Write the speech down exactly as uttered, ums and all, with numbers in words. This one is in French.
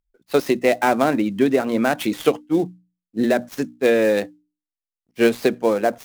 Ça, c'était avant les deux derniers matchs et surtout la petite, euh, je sais pas, la petite